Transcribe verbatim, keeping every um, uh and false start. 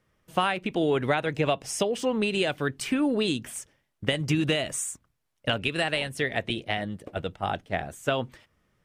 Five people would rather give up social media for two weeks than do this. And I'll give you that answer at the end of the podcast. So